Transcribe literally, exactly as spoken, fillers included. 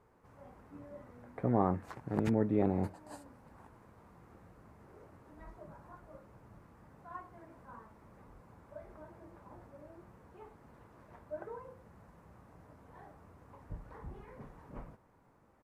Come on, I need more D N A.